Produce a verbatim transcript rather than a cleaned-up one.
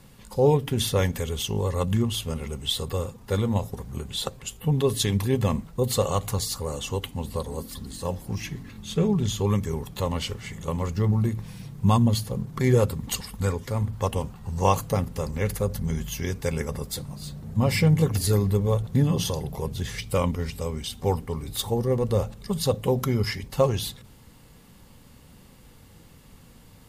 ყოველთვის საინტერესოა რადიომსმენელებისა და ტელემაყურებლებისათვის. თუნდაც იმ დღიდან, როცა ათას ცხრაას ოთხმოცდარვաթ წლის ზამთარში სეულის ოლიმპიურ თამაშებში გამარჯვებული მამასთან პირად მწვრთნელთან ბატონ ვახტანგთან ერთად მივიწვიე ტელეგადაცემაზე. მას შემდეგ გრძელდება ნინო სალუკვაძის შტამბეშტავის სპორტული ცხოვრება და როცა ტოკიოში თავის